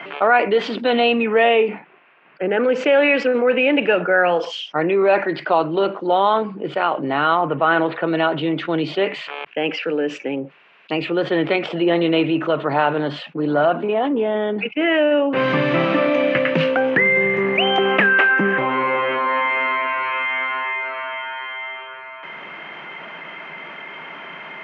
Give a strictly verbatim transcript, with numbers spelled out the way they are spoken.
All right, this has been Amy Ray. And Emily Saliers, and we're the Indigo Girls. Our new record's called Look Long. It's out now. The vinyl's coming out June twenty-sixth. Thanks for listening. Thanks for listening. Thanks to the Onion A V Club for having us. We love the Onion. We do.